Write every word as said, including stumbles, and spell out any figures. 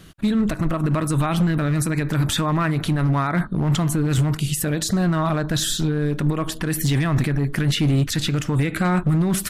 Film tak naprawdę bardzo ważny, sprawiający takie trochę przełamanie kina noir, łączący też wątki historyczne, no ale też y, to był rok czterdziesty dziewiąty, kiedy kręcili Trzeciego Człowieka. Mnóstwo